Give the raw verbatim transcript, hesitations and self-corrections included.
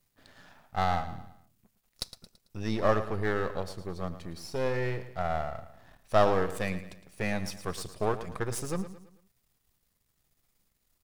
Um, the article here also goes on to say uh, Fowler thanked fans for support and criticism.